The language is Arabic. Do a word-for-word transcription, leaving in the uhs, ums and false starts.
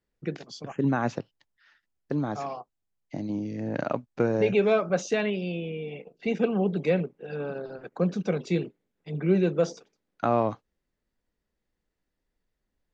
جدا الصراحه. فيلم عسل، فيلم عسل اه يعني. اب. نيجي بقى بس يعني، في فيلم برضه جامد آه كوينتين تارانتينو، انجريدد باسترد. اه